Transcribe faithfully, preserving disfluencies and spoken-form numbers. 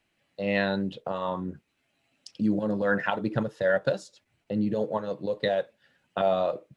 and um, you want to learn how to become a therapist, and you don't want to look at uh,